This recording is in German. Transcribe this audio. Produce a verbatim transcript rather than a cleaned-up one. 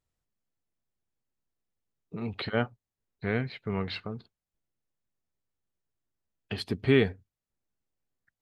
Okay. Okay, ich bin mal gespannt. F D P.